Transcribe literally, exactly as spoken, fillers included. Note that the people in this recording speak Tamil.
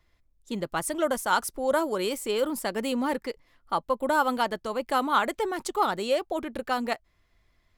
இந்த பசங்களோட சாக்ஸ் பூரா ஒரே சேரும் சகதியுமா இருக்கு. அப்ப கூட அவங்க அத துவைக்காம அடுத்த மேட்சுக்கும் அதையே போட்டுட்டு இருக்காங்க.